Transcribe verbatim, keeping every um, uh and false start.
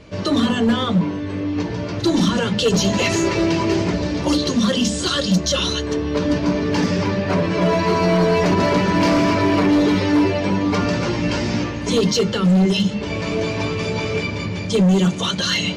तुम्हारा नाम, तुम्हारा के जी एफ और तुम्हारी सारी चाहत। ये चेतावनी नहीं, ये मेरा वादा है।